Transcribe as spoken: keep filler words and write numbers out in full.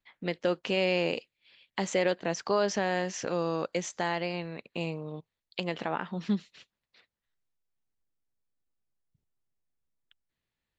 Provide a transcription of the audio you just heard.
me toque hacer otras cosas o estar en, en, en el trabajo.